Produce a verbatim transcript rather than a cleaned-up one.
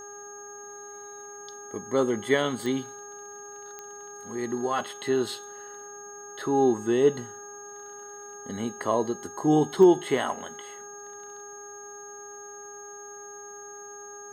But Brother Jonesy, we had watched his tool vid, and he called it the Cool Tool Challenge.